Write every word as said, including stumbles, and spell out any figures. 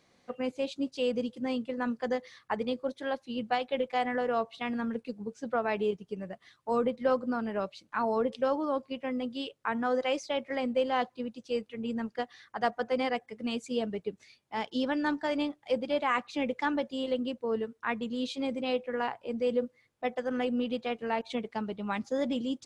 Organisation ചെയ്തിരിക്കുന്നതെങ്കിൽ നമുക്കത് അതിനെക്കുറിച്ചുള്ള feedback എടുക്കാനുള്ള ഒരു ഓപ്ഷനാണ് നമ്മൾ ക്വിക്ക് ബുക്സ് പ്രൊവൈഡ് ചെയ്തിരിക്കുന്നത്. ഓഡിറ്റ് ലോഗ് എന്ന് പറഞ്ഞൊരു ഓപ്ഷൻ. ആ ഓഡിറ്റ് ലോഗ് നോക്കിയിട്ടുണ്ടെങ്കിൽ അൺഓതറൈസ്ഡ് ആയിട്ടുള്ള എന്തെങ്കിലും ആക്ടിവിറ്റി ചെയ്തിട്ടുണ്ടെങ്കിൽ നമുക്ക് അത് അപ്പം തന്നെ റെക്കഗ്നൈസ് ചെയ്യാൻ പറ്റും. ഈവൻ നമുക്ക് അതിന് എതിരെ ഒരു ആക്ഷൻ എടുക്കാൻ പറ്റിയില്ലെങ്കിൽ പോലും ആ ഡിലീഷനെതിരായിട്ടുള്ള എന്തെങ്കിലും പെട്ടെന്ന് ഇമ്മീഡിയറ്റ് ആയിട്ടുള്ള ആക്ഷൻ എടുക്കാൻ പറ്റും. വൺസ് അത് ഡിലീറ്റ്